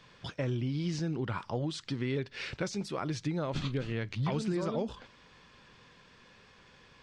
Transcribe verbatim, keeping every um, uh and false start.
erlesen oder ausgewählt. Das sind so alles Dinge, auf die wir reagieren Auslese sollen. Auch?